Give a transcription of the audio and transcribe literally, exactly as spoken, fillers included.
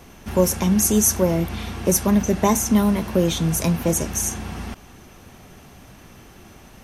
equals mc squared is one of the best known equations in physics.